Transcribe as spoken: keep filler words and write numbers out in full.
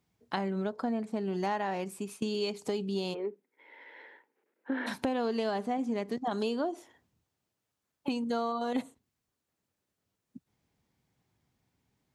Alumbro con el celular a ver si sí estoy bien. Pero ¿le vas a decir a tus amigos? Ay, no.